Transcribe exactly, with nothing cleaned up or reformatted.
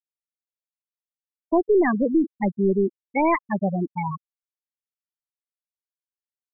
Hotuna huɗu a jere, ɗaya a gaban ɗaya.